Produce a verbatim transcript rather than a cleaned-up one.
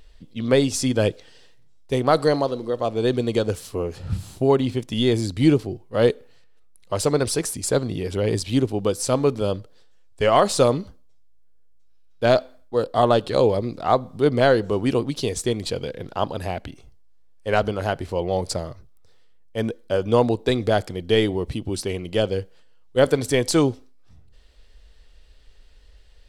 you may see like, dang, my grandmother and my grandfather, they've been together for forty, fifty years. It's beautiful, right? Or some of them sixty, seventy years, right? It's beautiful. But some of them, there are some that were, are like, yo, I'm, I'm, we're married, but we don't, we can't stand each other, and I'm unhappy. And I've been unhappy for a long time. And a normal thing back in the day where people were staying together, we have to understand too,